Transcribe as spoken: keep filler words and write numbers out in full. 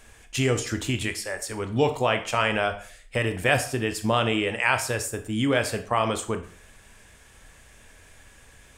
geostrategic sense. It would look like China had invested its money in assets that the U S had promised would